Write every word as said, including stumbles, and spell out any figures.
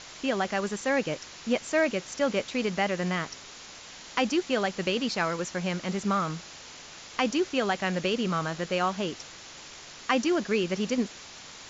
feel like I was a surrogate, yet surrogates still get treated better than that. I do feel like the baby shower was for him and his mom. I do feel like I'm the baby mama that they all hate. I do agree that he didn't